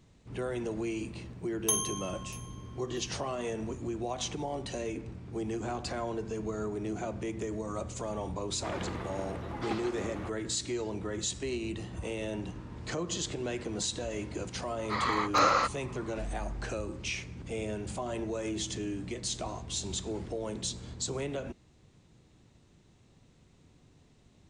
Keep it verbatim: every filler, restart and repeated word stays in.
During the week, we were doing too much. We're just trying. We, we watched them on tape. We knew how talented they were. We knew how big they were up front on both sides of the ball. We knew they had great skill and great speed. And coaches can make a mistake of trying to think they're going to out-coach and find ways to get stops and score points. So we end up